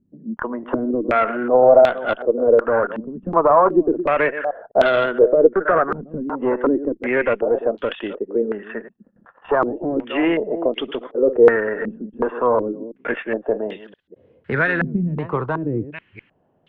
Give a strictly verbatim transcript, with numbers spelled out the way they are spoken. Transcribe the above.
cominciando da allora a tornare ad oggi. Cominciamo da oggi per fare, eh, per fare tutta la marcia indietro e capire da dove siamo partiti. Quindi se siamo oggi e con tutto quello che è successo precedentemente. E vale la pena ricordare